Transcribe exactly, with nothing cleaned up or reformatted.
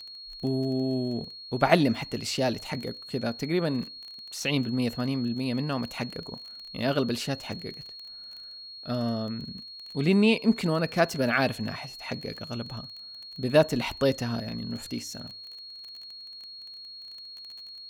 و... وبعلم حتى الاشياء اللي تحقق كذا. تقريبا تسعين بالمية ثمانين بالمية منهم تحققوا، يعني اغلب الاشياء تحققت. أم... ولاني يمكن وانا كاتب انا عارف انها حتتحقق اغلبها، بالذات اللي حطيتها يعني انه في دي السنه.